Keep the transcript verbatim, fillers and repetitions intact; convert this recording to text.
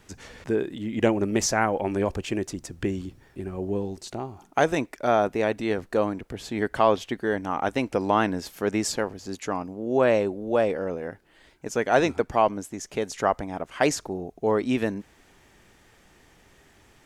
The, you, you don't want to miss out on the opportunity to be, you know, a world star. I think uh, the idea of going to pursue your college degree or not, I think the line is for these services drawn way, way earlier. It's like, I think the problem is these kids dropping out of high school or even